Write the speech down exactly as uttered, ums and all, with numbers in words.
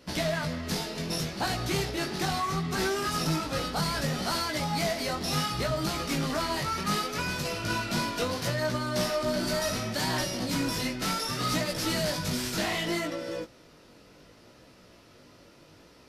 Get up, I keep you going, moving, honey, honey, yeah, you're, you're looking right. Don't ever let that music catch you standing.